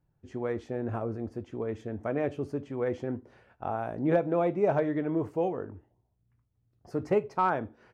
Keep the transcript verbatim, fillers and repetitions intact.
situation, housing situation, financial situation, uh, and you have no idea how you're going to move forward. So take time